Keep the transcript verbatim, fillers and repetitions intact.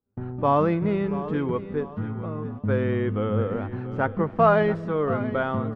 falling into a pit of favor, sacrifice or imbalance.